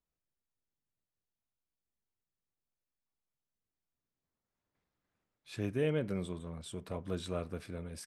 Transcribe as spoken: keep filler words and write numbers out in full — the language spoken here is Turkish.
Şeyde yemediniz o zaman siz o tablacılarda filan